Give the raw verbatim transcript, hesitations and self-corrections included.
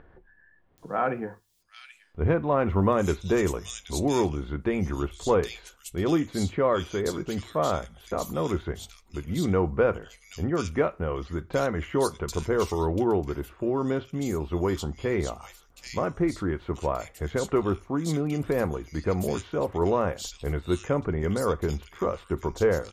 We're out of here. The headlines remind us daily, the world is a dangerous place. The elites in charge say everything's fine, stop noticing. But you know better, and your gut knows that time is short to prepare for a world that is four missed meals away from chaos. My Patriot Supply has helped over three million families become more self-reliant and is the company Americans trust to prepare.